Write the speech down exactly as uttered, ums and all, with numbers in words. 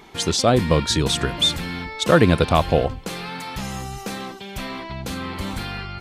the side bug seal strips, starting at the top hole.